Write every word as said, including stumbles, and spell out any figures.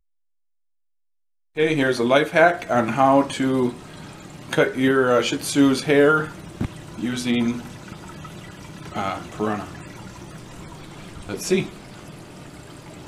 Okay, here's a life hack on how to cut your uh, Shih Tzu's hair using uh, Piranha. Let's see.